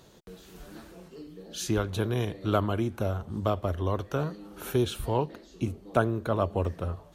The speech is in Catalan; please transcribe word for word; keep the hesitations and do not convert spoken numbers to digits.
Si al gener la merita va per l'horta, fes foc i tanca la porta.